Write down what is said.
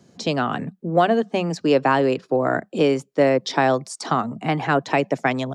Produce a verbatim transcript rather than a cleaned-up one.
on, one of the things we evaluate for is the child's tongue and how tight the frenulum